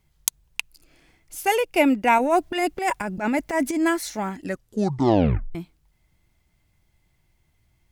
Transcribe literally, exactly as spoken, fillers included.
Selicem ɖe awɔ gblẽ kple agbametadzi na srɔ̃a le ku ɖa me.